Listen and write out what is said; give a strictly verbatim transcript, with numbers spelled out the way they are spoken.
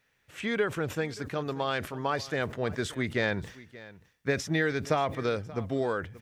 A few different things that come to mind from my standpoint this weekend that's near the top of the, the board.